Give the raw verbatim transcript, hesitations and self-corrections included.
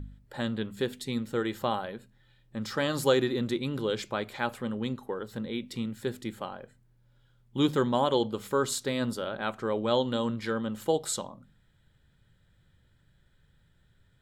penned in fifteen thirty-five, and translated into English by Catherine Winkworth in eighteen fifty-five. Luther modeled the first stanza after a well-known German folk song.